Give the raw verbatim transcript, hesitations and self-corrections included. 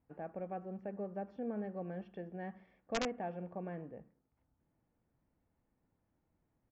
prowadzącego zatrzymanego mężczyznę korytarzem komendy.